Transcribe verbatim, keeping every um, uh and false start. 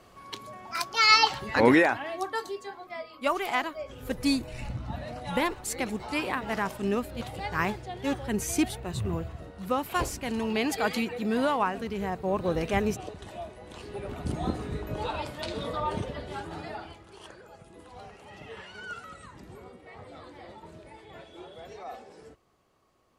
हो गया. Jo, det er der, fordi hvem skal vurdere, hvad der er fornuftigt for dig? Det er jo et principspørgsmål. Hvorfor skal nogle mennesker, og de, de møder jo aldrig det her abortråd, vil jeg gerne lige...